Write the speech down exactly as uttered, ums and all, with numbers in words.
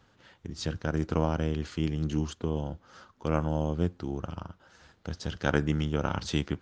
e di cercare di trovare il feeling giusto con la nuova vettura per cercare di migliorarci il più